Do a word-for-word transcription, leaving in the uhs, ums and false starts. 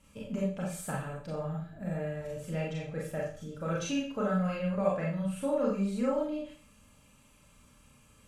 del passato, eh, si legge in questo articolo. Circolano in Europa e non solo visioni